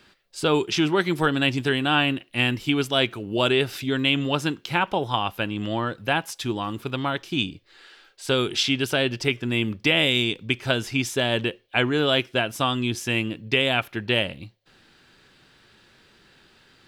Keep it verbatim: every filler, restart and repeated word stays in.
So she was working for him in nineteen thirty-nine, and he was like, what if your name wasn't Kappelhoff anymore? That's too long for the marquee. So she decided to take the name Day because he said, I really like that song you sing day after day.